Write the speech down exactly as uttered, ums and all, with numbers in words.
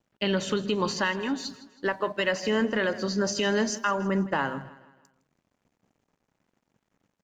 En los últimos años, la cooperación entre las dos naciones ha aumentado.